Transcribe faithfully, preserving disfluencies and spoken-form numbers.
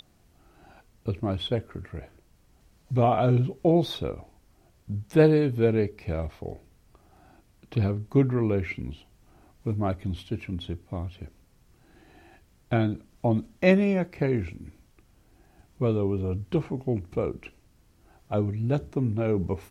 as my secretary. But I was also very, very careful to have good relations with my constituency party. And on any occasion where there was a difficult vote, I would let them know before